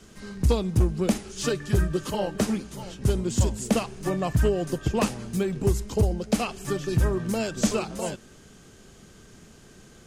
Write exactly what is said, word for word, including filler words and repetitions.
Thundering, shaking the concrete. Then the shit stopped when I fall the plot. Neighbors call the cops, said they heard mad shots.